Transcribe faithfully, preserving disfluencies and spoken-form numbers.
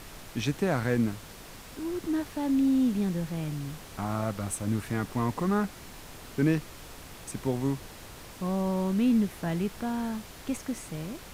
J'étais à Rennes. Toute ma famille vient de Rennes. Ah, ben ça nous fait un point en commun. Tenez, c'est pour vous. Oh, mais il ne fallait pas. Qu'est-ce que c'est ?